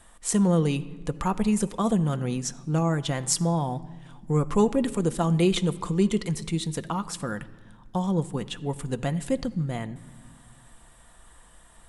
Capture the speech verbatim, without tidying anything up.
Similarly, the properties of other nunneries, large and small, were appropriate for the foundation of collegiate institutions at Oxford, all of which were for the benefit of men.